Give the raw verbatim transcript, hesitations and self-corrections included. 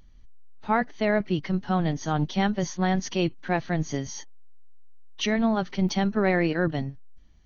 Park therapy components on campus landscape preferences. Journal of Contemporary Urban